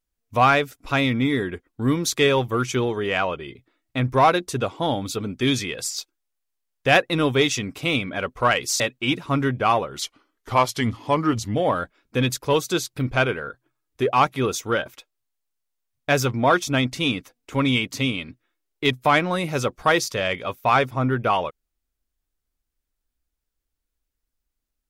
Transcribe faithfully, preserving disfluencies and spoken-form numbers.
Vive pioneered room-scale virtual reality and brought it to the homes of enthusiasts. That innovation came at a price at eight hundred dollars, costing hundreds more than its closest competitor, the Oculus Rift. As of March nineteenth, twenty eighteen, it finally has a price tag of five hundred dollars.